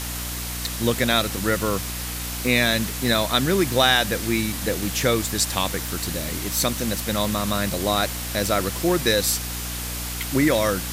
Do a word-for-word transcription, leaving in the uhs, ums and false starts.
looking out at the river. And, you know, I'm really glad that we that we chose this topic for today. It's something that's been on my mind a lot. As I record this, we are